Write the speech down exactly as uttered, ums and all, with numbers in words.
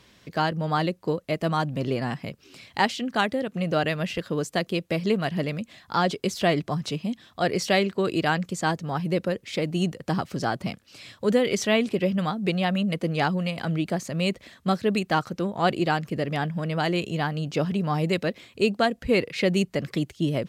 Car ममालिक को एतमाद में लेना है। एश्टन कार्टर अपने दौरे मशरिक़ वस्ता के पहले मरहले में आज इसराइल पहुंचे हैं और इसराइल को ईरान के साथ मुआहिदे पर शदीद तहफ़्फ़ुज़ात हैं। उधर इसराइल के रहनुमा बिन्यामीन नेतन्याहू ने अमरीका समेत मग़रबी ताकतों और ईरान के दरमियान होने वाले ईरानी जौहरी मुआहिदे पर एक बार फिर शदीद तनक़ीद की है।